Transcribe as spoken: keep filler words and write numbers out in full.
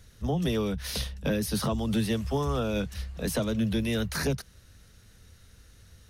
Mais euh, euh, ce sera mon deuxième point. Euh, ça va nous donner un très très